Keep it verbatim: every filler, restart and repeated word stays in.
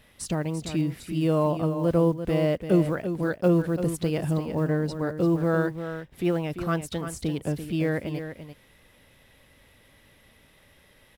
starting, starting to feel, feel a little, little bit, bit over it. Over, we're over, over the stay-at-home stay orders. orders. We're over, over feeling a feeling constant, a constant state of fear. Fear and, and